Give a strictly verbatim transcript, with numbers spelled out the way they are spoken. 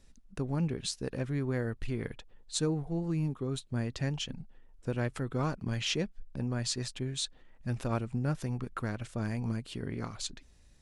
The wonders that everywhere appeared so wholly engrossed my attention that I forgot my ship and my sisters, and thought of nothing but gratifying my curiosity.